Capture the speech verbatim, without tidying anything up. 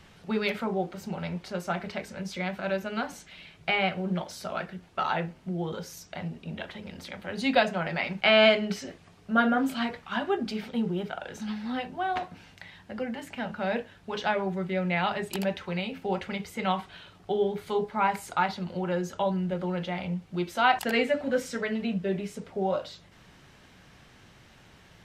We went for a walk this morning to, so I could take some Instagram photos in this. And, well, not so I could, but I wore this and ended up taking Instagram photos. You guys know what I mean. And my mum's like, I would definitely wear those. And I'm like, well, I got a discount code, which I will reveal now, is Emma twenty for twenty percent off all full price item orders on the Lorna Jane website. So these are called the Serenity Booty Support